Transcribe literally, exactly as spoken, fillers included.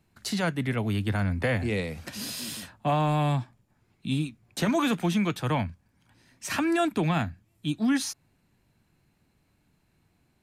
착취자들이라고 얘기를 하는데 예. 어, 이 제목에서 보신 것처럼 삼 년 동안 이 울산